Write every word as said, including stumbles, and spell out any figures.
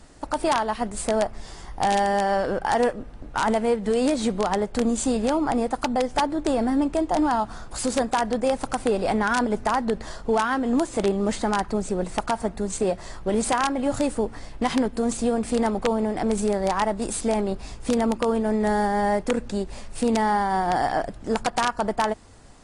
الثقافية على حد السواء. على ما يبدو يجب على التونسي اليوم أن يتقبل التعددية مهما كانت أنواعه، خصوصا التعددية الثقافية، لأن عامل التعدد هو عامل مثري للمجتمع التونسي وللثقافة التونسية، وليس عامل يخيف. نحن التونسيون فينا مكون أمازيغي عربي إسلامي، فينا مكون تركي، فينا لقد تعاقبت على